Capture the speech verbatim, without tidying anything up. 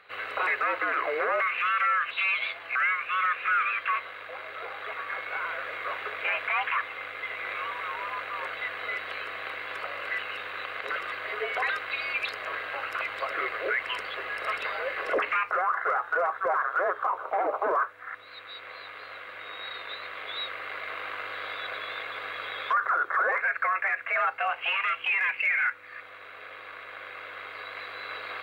Contact Kilo dos, Sierra, Sierra, Sierra.